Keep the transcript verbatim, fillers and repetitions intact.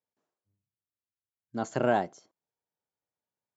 насрать